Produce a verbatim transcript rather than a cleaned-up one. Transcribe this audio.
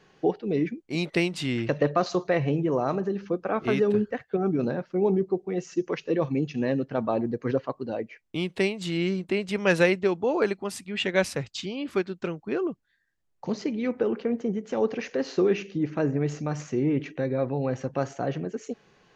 Porto mesmo. Entendi. Que até passou perrengue lá, mas ele foi para fazer um intercâmbio, né? Foi um amigo que eu conheci posteriormente, né? No trabalho, depois da faculdade. Entendi, entendi. Mas aí deu boa? Ele conseguiu chegar certinho? Foi tudo tranquilo? Conseguiu, pelo que eu entendi, tinha outras pessoas que faziam esse macete, pegavam essa passagem, mas assim,